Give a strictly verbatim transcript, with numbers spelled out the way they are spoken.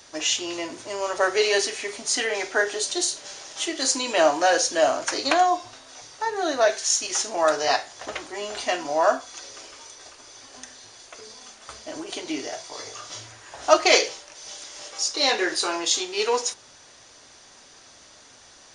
machine in, in one of our videos. If you're considering a purchase, just shoot us an email and let us know and say, you know, I'd really like to see some more of that little green Kenmore. And we can do that for you. Okay, standard sewing machine needles.